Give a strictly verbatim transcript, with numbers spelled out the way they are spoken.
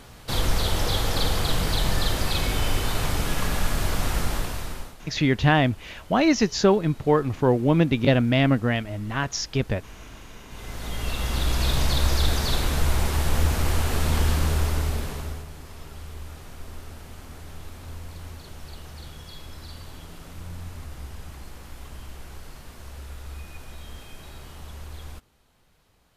Thanks for your time. Why is it so important for a woman to get a mammogram and not skip it?